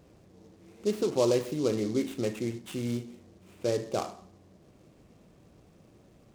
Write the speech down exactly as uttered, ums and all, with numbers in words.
please look for Lessie when you reach MacRitchie Viaduct